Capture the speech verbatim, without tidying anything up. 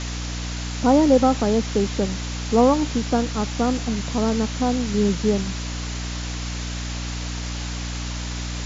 Paya Lebar Fire Station, Lorong Pisang Asam and Peranakan Museum.